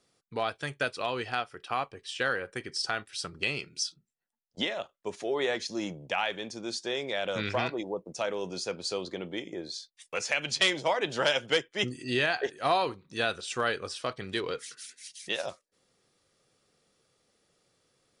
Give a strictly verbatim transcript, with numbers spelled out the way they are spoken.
Well, I think that's all we have for topics. Sherry, I think it's time for some games. Yeah, before we actually dive into this thing, at uh, mm-hmm. probably what the title of this episode is going to be is let's have a James Harden draft, baby. Yeah. Oh, yeah, that's right. Let's fucking do it. Yeah.